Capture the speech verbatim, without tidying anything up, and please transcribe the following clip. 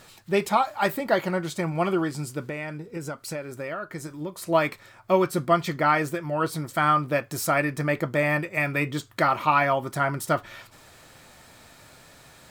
They talk, I think I can understand one of the reasons the band is upset as they are, because it looks like, oh, it's a bunch of guys that Morrison found that decided to make a band and they just got high all the time and stuff.